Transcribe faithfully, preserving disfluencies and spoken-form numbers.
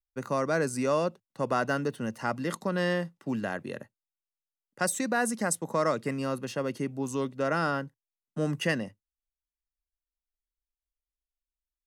به کاربر زیاد تا بعداً بتونه تبلیغ کنه، پول در بیاره. پس توی بعضی کسب و کارها که نیاز به شبکه بزرگ دارن، ممکنه